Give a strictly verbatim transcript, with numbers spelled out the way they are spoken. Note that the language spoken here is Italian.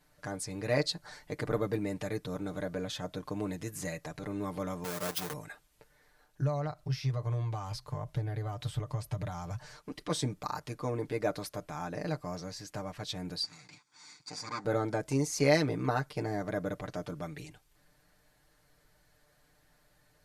vacanze in Grecia e che probabilmente al ritorno avrebbe lasciato il comune di Zeta per un nuovo lavoro a Girona. Lola usciva con un basco appena arrivato sulla Costa Brava, un tipo simpatico, un impiegato statale, e la cosa si stava facendo seria. Ci sarebbero andati insieme in macchina e avrebbero portato il bambino.